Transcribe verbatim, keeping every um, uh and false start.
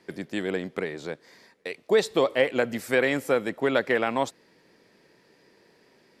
competitive le imprese. E questa è la differenza di quella che è la nostra